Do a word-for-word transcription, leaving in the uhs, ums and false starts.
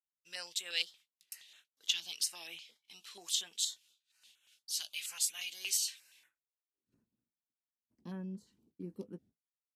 mildewy, which I think is very important, certainly for us ladies. And you've got the